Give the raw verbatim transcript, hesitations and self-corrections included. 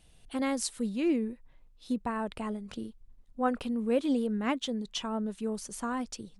And as for you," he bowed gallantly, "one can readily imagine the charm of your society."